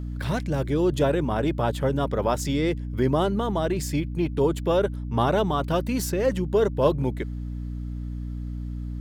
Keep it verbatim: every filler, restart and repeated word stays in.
ઘાત લાગ્યો જ્યારે મારી પાછળના પ્રવાસીએ વિમાનમાં મારી સીટની ટોચ પર મારા માથાથી સહેજ ઉપર પગ મૂક્યો.